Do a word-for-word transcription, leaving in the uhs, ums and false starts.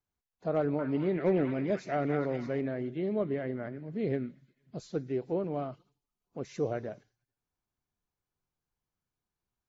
ترى المؤمنين عموما يسعى نورهم بين أيديهم وبأيمانهم وفيهم الصديقون والشهداء.